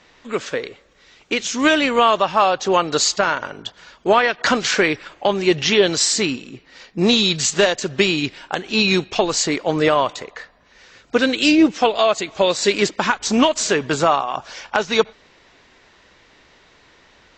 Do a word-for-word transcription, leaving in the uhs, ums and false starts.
It is really rather hard to understand why a country on the Aegean Sea needs there to be an E U policy on the Arctic. But an E U Arctic policy is perhaps not so bizarre as the